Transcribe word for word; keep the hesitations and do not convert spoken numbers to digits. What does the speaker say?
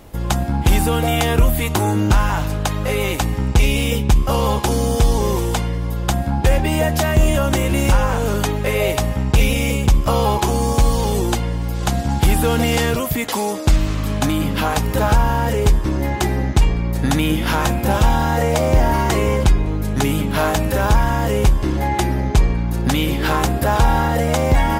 Hizo ni herufi kuu A, E, I, O, U. Baby acha hiyo milio A, E, I, O, U. Hizo ni herufi kuu. Ni hatari, ni hatari, ae. Ni hatari, ni hatari, ae.